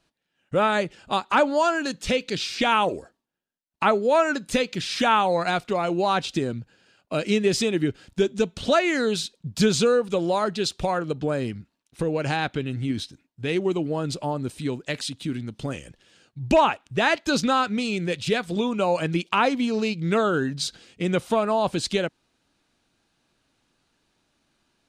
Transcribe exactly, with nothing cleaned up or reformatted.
right? Uh, I wanted to take a shower. I wanted to take a shower after I watched him uh, in this interview. The, the players deserve the largest part of the blame for what happened in Houston. They were the ones on the field executing the plan. But that does not mean that Jeff Luhnow and the Ivy League nerds in the front office get a